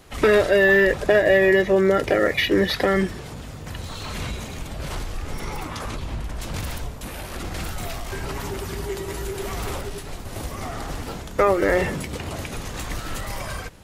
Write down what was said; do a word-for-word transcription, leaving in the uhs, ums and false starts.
Uh-oh, uh-oh, they've gone that direction this time. Oh no.